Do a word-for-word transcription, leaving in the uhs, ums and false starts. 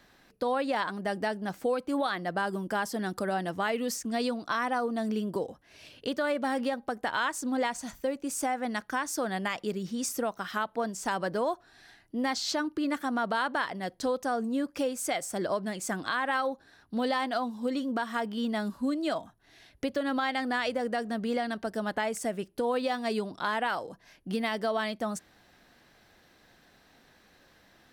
Victoria ang dagdag na forty-one na bagong kaso ng coronavirus ngayong araw ng Linggo. Ito ay bahagyang pagtaas mula sa thirty-seven na kaso na nairehistro kahapon Sabado, na siyang pinakamababa na total new cases sa loob ng isang araw mula noong huling bahagi ng Hunyo. Pito naman ang naidagdag na bilang ng pagkamatay sa Victoria ngayong araw. Ginagawa nitong